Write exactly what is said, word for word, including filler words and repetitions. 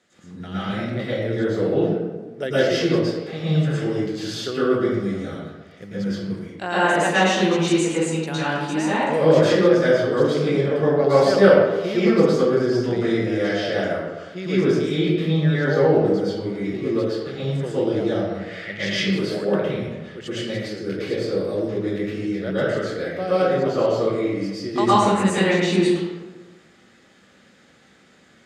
nine, ten years old. Like, like she looks painfully, disturbingly young in this movie. Uh, especially when she's kissing John Cusack. Oh, she looks as grossly inappropriate. Well, still, he looks like with his little baby ass shadow. He was eighteen years old in this movie. He looks painfully young. And she was fourteen, which makes the kiss a, a little bit icky in retrospect. But it was also eighties. Also considering she was